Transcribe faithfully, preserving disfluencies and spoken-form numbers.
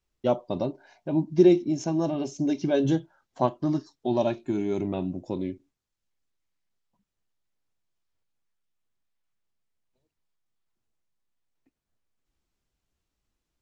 yapmadan. Ya bu direkt insanlar arasındaki bence farklılık olarak görüyorum ben bu konuyu.